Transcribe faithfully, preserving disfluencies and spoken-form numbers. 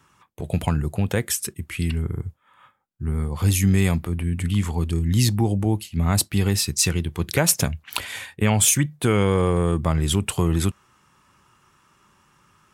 pour comprendre le contexte et puis le, le résumé un peu du, du livre de Lise Bourbeau qui m'a inspiré cette série de podcasts. Et ensuite, euh, ben les autres, les autres